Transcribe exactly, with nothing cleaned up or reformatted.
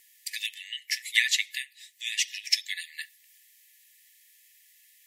katkıda bulunun. Çünkü gerçekten bu yaş grubu çok önemli.